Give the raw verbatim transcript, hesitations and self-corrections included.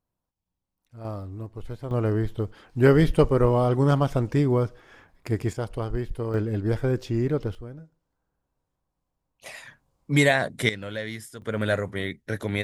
Ah, no, pues esa no la he visto. Yo he visto, pero algunas más antiguas que quizás tú has visto. El, el viaje de Chihiro, ¿te suena? Mira que no la he visto, pero me la rope- recomiendo.